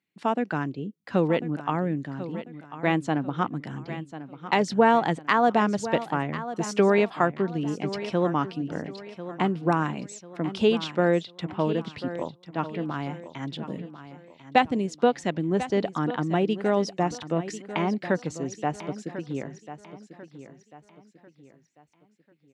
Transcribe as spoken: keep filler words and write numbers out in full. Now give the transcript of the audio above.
Father Gandhi, co-written with Arun Gandhi, grandson of Mahatma Gandhi, as well as Alabama Spitfire, The Story of Harper Lee and To Kill a Mockingbird, and Rise, From Caged Bird to Poet of the People, Doctor Maya Angelou. Bethany's books have been listed on A Mighty Girl's Best Books and Kirkus's Best Books of the Year.